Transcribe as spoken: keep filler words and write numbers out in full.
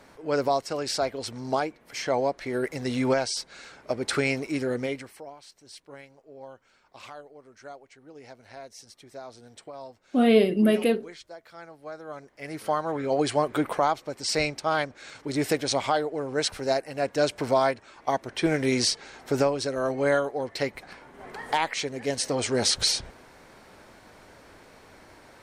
where the volatility cycles might show up here in the U S uh, between either a major frost this spring or a higher order drought, which we really haven't had since two thousand twelve. Wait, we make don't it... wish that kind of weather on any farmer. We always want good crops, but at the same time, we do think there's a higher order risk for that, and that does provide opportunities for those that are aware or take action against those risks.